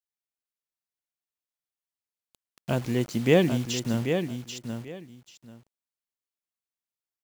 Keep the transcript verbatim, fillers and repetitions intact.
А для тебя лично.